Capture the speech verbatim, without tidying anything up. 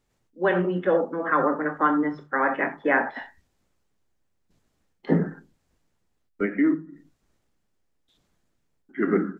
when we don't know how we're going to fund this project yet. Thank you. Jim,